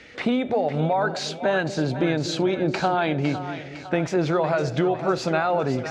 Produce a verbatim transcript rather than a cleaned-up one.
People, Mark Spence is being sweet and kind. He thinks Israel has dual personality.